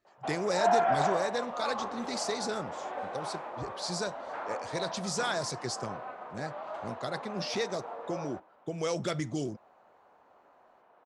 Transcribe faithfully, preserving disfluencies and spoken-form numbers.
Tem o Éder, mas o Éder é um cara de trinta e seis anos. Então você precisa relativizar essa questão, né? É um cara que não chega como, como é o Gabigol.